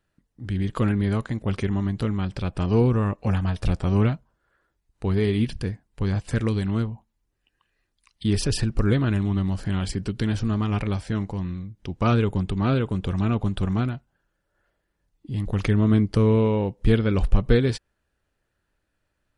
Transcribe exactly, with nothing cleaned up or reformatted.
Vivir con el miedo a que en cualquier momento el maltratador o, o la maltratadora puede herirte, puede hacerlo de nuevo. Y ese es el problema en el mundo emocional. Si tú tienes una mala relación con tu padre o con tu madre o con tu hermano o con tu hermana y en cualquier momento pierdes los papeles,